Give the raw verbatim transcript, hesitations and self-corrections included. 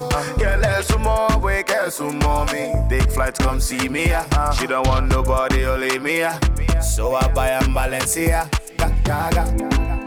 Get less some more, we get some more me. Big flights come see me, yeah. uh. She don't want nobody only me, yeah. So I buy a Balenciaga.